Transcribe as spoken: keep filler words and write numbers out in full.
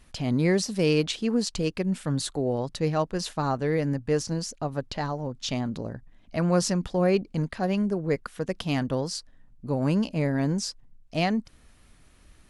Ten years of age, he was taken from school to help his father in the business of a tallow chandler, and was employed in cutting the wick for the candles, going errands, and